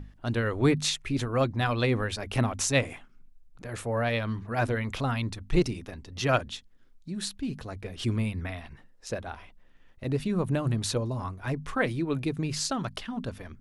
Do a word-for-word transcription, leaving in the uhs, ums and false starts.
Under which Peter Rugg now labours I cannot say. Therefore I am rather inclined to pity than to judge." "You speak like a humane man," said I, "and if you have known him so long, I pray you will give me some account of him.